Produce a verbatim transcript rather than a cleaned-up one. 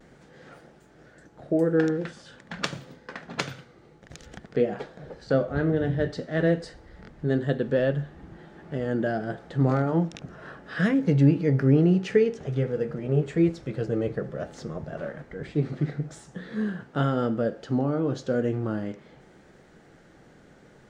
quarters. But yeah, so I'm gonna head to edit and then head to bed. And uh, tomorrow, hi, did you eat your greenie treats? I gave her the greenie treats because they make her breath smell better after she pukes. Uh, but tomorrow is starting my